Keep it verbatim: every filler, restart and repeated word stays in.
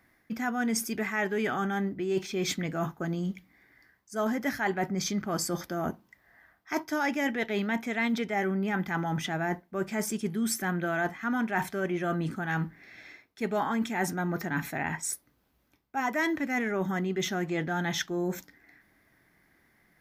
می توانستی به هر دوی آنان به یک چشم نگاه کنی؟ زاهد خلوت نشین پاسخ داد: حتی اگر به قیمت رنج درونیم تمام شود، با کسی که دوستم دارد همان رفتاری را می کنم که با آن که از من متنفر است. بعداً پدر روحانی به شاگردانش گفت: